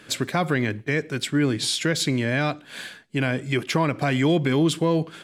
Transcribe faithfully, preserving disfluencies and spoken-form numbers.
It's recovering a debt that's really stressing you out. You know, you're trying to pay your bills. Well,